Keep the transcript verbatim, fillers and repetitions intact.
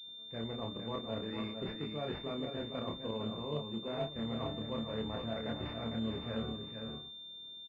Chairman of the Board dari Istiqlal Islamic Center of Toronto, juga Chairman of the Board dari Masyarakat Islam Indonesia.